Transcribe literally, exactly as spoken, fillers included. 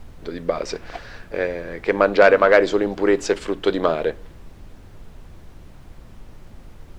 di base, eh, che mangiare magari solo in purezza il frutto di mare.